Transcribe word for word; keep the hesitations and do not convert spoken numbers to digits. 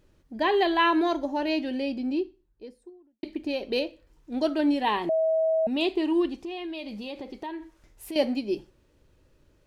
galle laamorgo horejo leydi ndi e suudu députéɓe goddonirani méteruji temere jeetati tan serdiɗi